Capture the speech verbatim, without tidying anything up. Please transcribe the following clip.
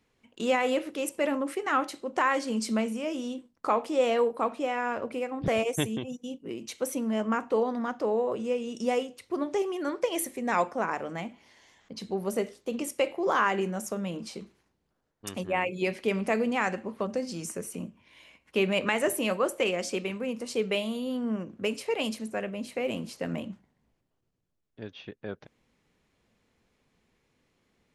E aí eu fiquei esperando o final, tipo, tá, gente, mas e aí? Qual que é o, qual que é a- o que que acontece? E aí, e, tipo assim, matou, não matou? E aí, e aí, tipo, não termina, não tem esse final, claro, né? Tipo, você tem que especular ali na sua mente. E Uhum. aí eu fiquei muito agoniada por conta disso, assim. Fiquei bem- Mas assim, eu gostei, achei bem bonito, achei bem, bem diferente, uma história bem diferente também. Eu, te, eu